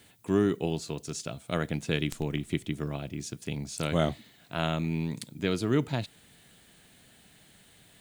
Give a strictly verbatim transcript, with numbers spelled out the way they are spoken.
grew all sorts of stuff. I reckon thirty, forty, fifty varieties of things. So wow. um, there was a real passion.